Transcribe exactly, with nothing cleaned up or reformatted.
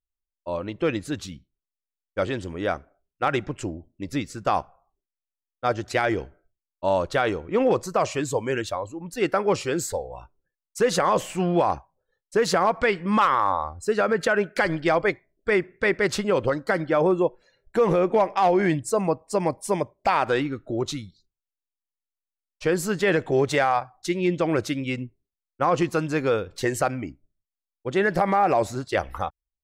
哦，你对你自己表现怎么样？哪里不足你自己知道，那就加油哦，加油！因为我知道选手没人想要输，我们自己也当过选手啊，谁想要输啊？谁想要被骂啊？谁想要被教练干掉？被被被被亲友团干掉？或者说，更何况奥运这么这么这么大的一个国际，全世界的国家精英中的精英，然后去争这个前三名，我今天他妈老实讲哈、啊。